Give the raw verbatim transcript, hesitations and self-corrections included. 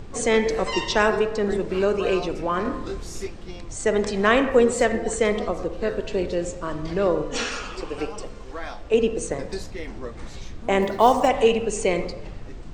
percent of the child victims were below the age of one. seventy-nine point seven percent of the perpetrators are known to the victim. eighty percent. And of that eighty percent,